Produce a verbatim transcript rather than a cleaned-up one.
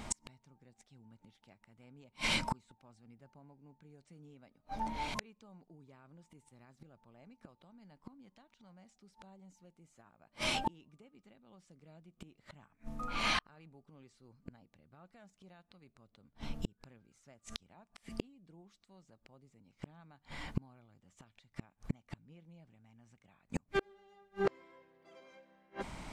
Petrogradske umetničke akademije, koji su pozvani da pomognu pri ocenjivanju. Pritom u javnosti se razvila polemika o tome na kom je tačno mestu spaljen Sveti Sava i gde bi trebalo sagraditi hram. Ali buknuli su najpre Balkanski ratovi, potom i Prvi svetski rat i društvo za podizanje hrama moralo je da sačeka neka mirnija vremena za gradnju.